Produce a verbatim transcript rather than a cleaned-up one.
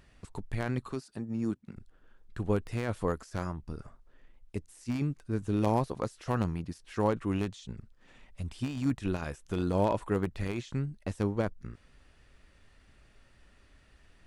of Copernicus and Newton, to Voltaire for example, it seemed that the laws of astronomy destroyed religion, and he utilized the law of gravitation as a weapon.